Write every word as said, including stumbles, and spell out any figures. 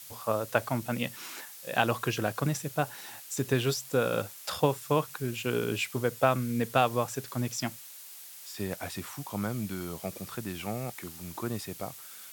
pour euh, t'accompagner. Alors que je la connaissais pas. C'était juste euh, trop fort que je je pouvais pas ne pas avoir cette connexion. C'est assez fou quand même de rencontrer des gens que vous ne connaissez pas,